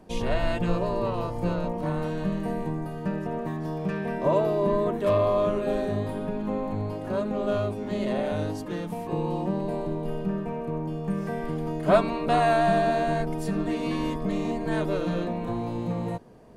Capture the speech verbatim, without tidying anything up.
Shadow of the pines. Oh darling, come love me as before. Come back to leave me nevermore.